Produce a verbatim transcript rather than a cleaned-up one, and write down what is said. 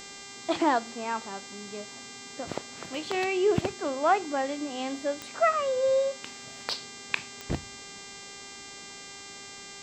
I'll have video. So make sure you hit the like button and subscribe.